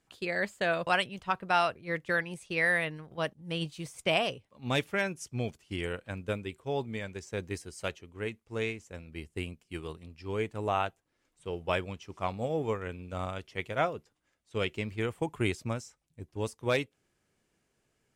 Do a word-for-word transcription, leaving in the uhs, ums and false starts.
here. So why don't you talk about your journeys here and what made you stay? My friends moved here and then they called me and they said, this is such a great place and we think you will enjoy it a lot. So why won't you come over and uh, check it out? So I came here for Christmas. It was quite